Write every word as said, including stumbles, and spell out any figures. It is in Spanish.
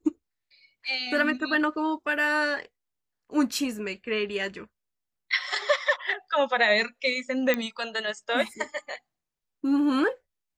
Solamente Em, bueno como para un chisme, creería yo. como para ver qué dicen de mí cuando no estoy. Sí. Ujú.